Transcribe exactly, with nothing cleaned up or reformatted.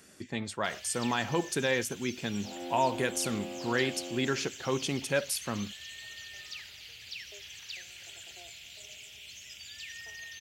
things right. So my hope today is that we can all get some great leadership coaching tips from